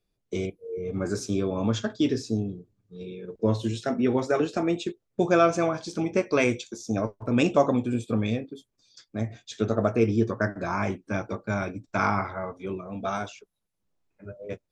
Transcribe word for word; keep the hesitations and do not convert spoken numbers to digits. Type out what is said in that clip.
É, mas assim, eu amo a Shakira, assim. Eu gosto justamente, eu gosto dela justamente porque ela assim, é uma artista muito eclética, assim. Ela também toca muitos instrumentos, né? Acho que ela toca bateria, toca gaita, toca guitarra, violão, baixo.